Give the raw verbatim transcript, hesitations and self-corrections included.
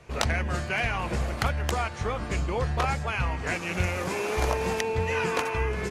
The hammer down. It's the Country Fried Truck endorsed by Clown Canyon.